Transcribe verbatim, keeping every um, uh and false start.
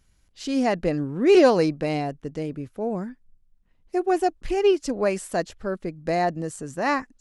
She had been really bad the day before. It was a pity to waste such perfect badness as that.